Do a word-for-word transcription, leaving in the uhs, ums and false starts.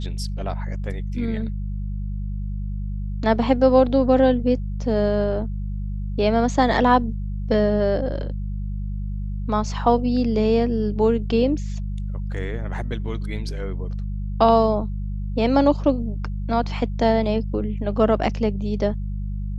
ليجندز، بلعب حاجات تانية كتير يعني. مم. انا بحب برضو برا البيت، آه، يا اما مثلا العب آه، مع صحابي اللي هي البورد جيمز. اوكي، انا بحب البورد جيمز قوي برضو. اه، يا اما نخرج نقعد في حتة ناكل نجرب أكلة جديدة.